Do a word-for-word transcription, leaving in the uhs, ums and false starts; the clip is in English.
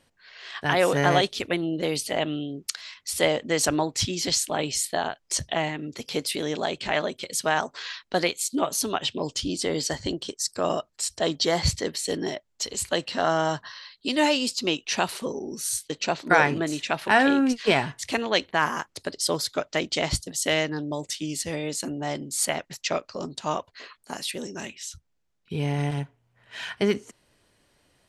I, I like it when there's um so there's a Malteser slice that um the kids really like. I like it as well, but it's not so much Maltesers. I think it's got digestives in it. It's like a, you know how I used to make truffles, the truffle right. mini truffle oh, cakes. Yeah, it's kind of like that, but it's also got digestives in and Maltesers, and then set with chocolate on top. That's really nice. Yeah, and it's